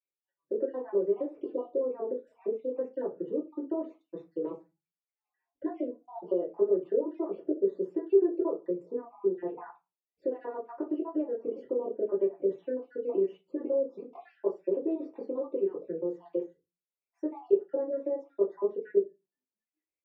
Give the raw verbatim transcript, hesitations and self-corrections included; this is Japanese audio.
ウクライナのゼレンスキー大統領の潜水としては不十分と主張しています。ただ一方で、この上限を低くしすぎると別の問題が。それは価格表現が厳しくなることで、ロシア側の輸出量自体を制限してしまうという可能性です。すでにウクライナ戦争の長期化に